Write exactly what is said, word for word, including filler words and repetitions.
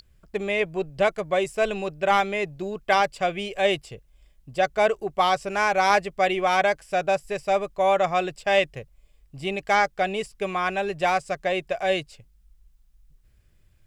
मे बुद्धक बैसल मुद्रामे दूटा छवि अछि, जकर उपासना राज परिवारक सदस्यसभ कऽ रहल छथि, जिनका कनिष्क मानल जा सकैत अछि।